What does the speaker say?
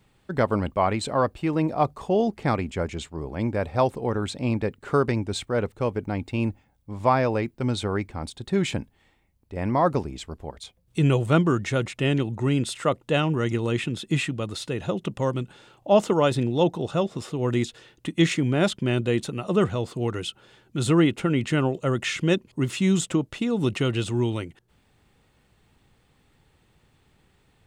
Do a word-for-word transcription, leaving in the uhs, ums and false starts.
Government bodies are appealing a Cole County judge's ruling that health orders aimed at curbing the spread of COVID nineteen violate the Missouri Constitution. Dan Margulies reports. In November, Judge Daniel Green struck down regulations issued by the state health department authorizing local health authorities to issue mask mandates and other health orders. Missouri Attorney General Eric Schmidt refused to appeal the judge's ruling.